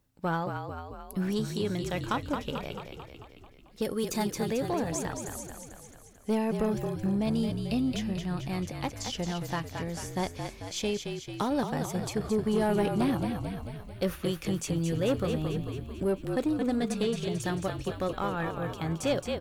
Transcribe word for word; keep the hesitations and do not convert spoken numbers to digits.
Well, well we humans are complicated, yet we tend to label ourselves. There are both many internal and external factors that shape all of us into who we are right now. If we continue labeling, we're putting limitations on what people are or can do.